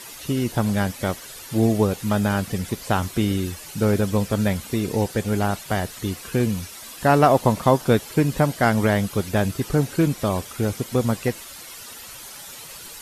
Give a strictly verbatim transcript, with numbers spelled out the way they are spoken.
ที่ทำงานกับ Woolworths มานานถึงสิบสามปีโดยดำรงตำแหน่ง ซี อี โอ เป็นเวลาแปดปีครึ่งการลาออกของเขาเกิดขึ้นท่ามกลางแรงกดดันที่เพิ่มขึ้นต่อเครือซุปเปอร์มาร์เก็ต